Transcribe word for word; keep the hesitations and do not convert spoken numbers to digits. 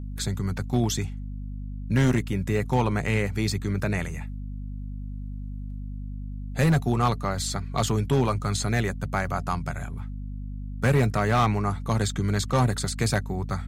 yhdeksänkymmentäkuusi, Nyyrikintie kolme E viisikymmentäneljä. Heinäkuun alkaessa asuin Tuulan kanssa neljättä päivää Tampereella. Perjantai-aamuna kahdeskymmeneskahdeksas kesäkuuta